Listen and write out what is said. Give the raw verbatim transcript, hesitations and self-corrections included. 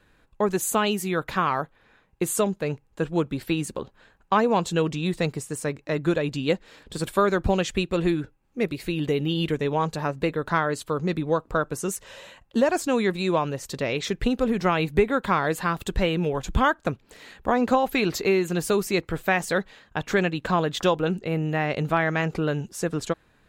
or the size of your car is something that would be feasible. I want to know, do you think is this a, a good idea? Does it further punish people who maybe feel they need or they want to have bigger cars for maybe work purposes? Let us know your view on this today. Should people who drive bigger cars have to pay more to park them? Brian Caulfield is an associate professor at Trinity College Dublin in uh, environmental and civil structure.